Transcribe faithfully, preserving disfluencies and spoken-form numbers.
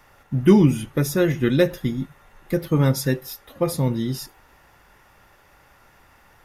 douze passage de Latry, quatre-vingt-sept, trois cent dix,